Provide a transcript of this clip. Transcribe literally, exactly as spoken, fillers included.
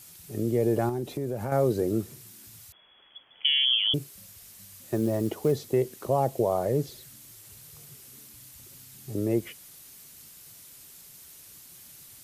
and get it onto the housing, and then twist it clockwise and make sure